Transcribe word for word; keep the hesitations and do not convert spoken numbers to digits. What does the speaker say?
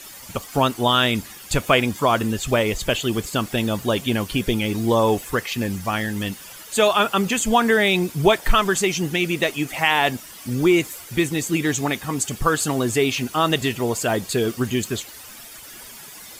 the front line to fighting fraud in this way, especially with something of like, you know, keeping a low friction environment. So I'm just wondering what conversations maybe that you've had with business leaders when it comes to personalization on the digital side to reduce this.